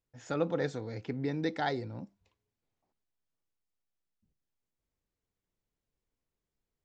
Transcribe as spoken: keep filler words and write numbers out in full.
Es solo por eso, güey. Es que es bien de calle, ¿no?